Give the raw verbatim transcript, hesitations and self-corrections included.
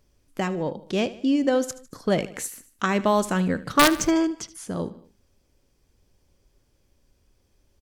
that will get you those clicks, eyeballs on your content. So